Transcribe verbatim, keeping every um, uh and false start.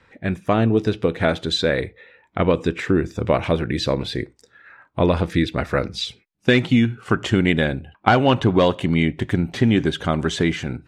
and find what this book has to say about the truth about Hazrat Isa al-Masih. Allah Hafiz, my friends. Thank you for tuning in. I want to welcome you to continue this conversation.